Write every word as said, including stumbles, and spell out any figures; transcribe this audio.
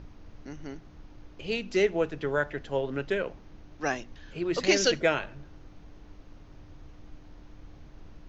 Mm-hmm. He did what the director told him to do. Right. He was okay, handed so the gun.